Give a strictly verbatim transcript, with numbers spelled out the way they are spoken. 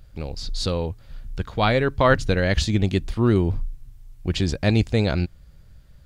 signals. So the quieter parts that are actually going to get through, which is anything on